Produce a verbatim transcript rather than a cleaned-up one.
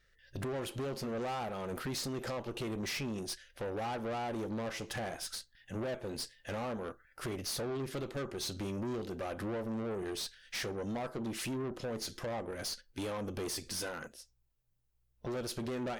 The dwarves built and relied on increasingly complicated machines for a wide variety of martial tasks, and weapons and armor created solely for the purpose of being wielded by dwarven warriors show remarkably fewer points of progress beyond the basic designs. Well, let us begin by